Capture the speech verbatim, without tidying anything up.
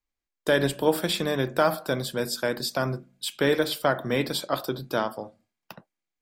Tijdens professionele tafeltenniswedstrijden staan de spelers vaak meters achter de tafel.